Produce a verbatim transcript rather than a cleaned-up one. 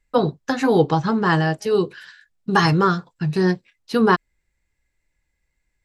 用，但是我把它买了就买嘛，反正